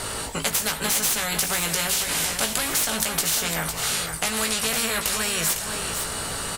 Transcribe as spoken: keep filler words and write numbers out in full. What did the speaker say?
It's not necessary to bring a dish, but bring something to share. And when you get here, please